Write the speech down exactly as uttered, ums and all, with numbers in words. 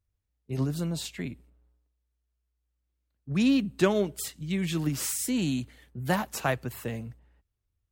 He lives in the street. We don't usually see that type of thing